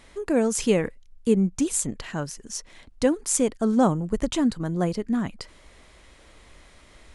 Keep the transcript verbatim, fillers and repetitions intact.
Girls here in decent houses don't sit alone with a gentleman late at night.